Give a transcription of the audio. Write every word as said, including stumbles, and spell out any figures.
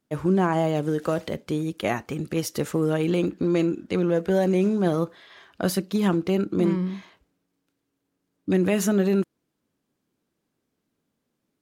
Ja, hundeejer, jeg ved godt, at det ikke er den bedste foder i længden, men det vil være bedre end ingen mad, og så give ham den. Men, mm. men hvad så, når den